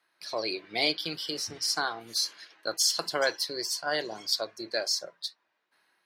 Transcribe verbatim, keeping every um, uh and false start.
making hissing sounds that stuttered to the silence of the desert.